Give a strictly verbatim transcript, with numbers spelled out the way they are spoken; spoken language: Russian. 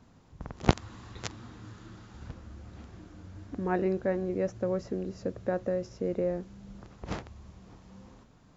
маленькая невеста восемьдесят пятая серия